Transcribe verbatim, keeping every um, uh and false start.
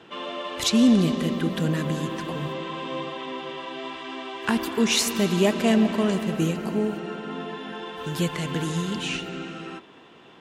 Přijměte tuto nabídku. Ať už jste v jakémkoliv věku, jděte blíž